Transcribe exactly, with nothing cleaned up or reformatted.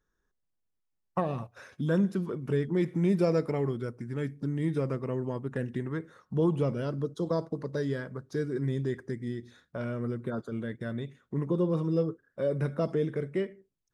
हाँ, lunch break में इतनी ज्यादा क्राउड हो जाती थी ना, इतनी ज्यादा क्राउड वहां पे कैंटीन पे। बहुत ज्यादा यार, बच्चों का आपको पता ही है, बच्चे नहीं देखते कि अ, मतलब क्या चल रहा है क्या नहीं। उनको तो बस मतलब अ, धक्का पेल करके